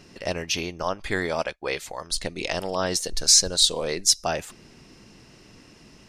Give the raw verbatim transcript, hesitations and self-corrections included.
energy non-periodic waveforms can be analyzed into sinusoids by